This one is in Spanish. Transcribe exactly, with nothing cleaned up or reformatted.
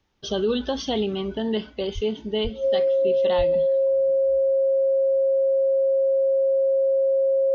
Los adultos se alimentan de especies de "Saxifraga".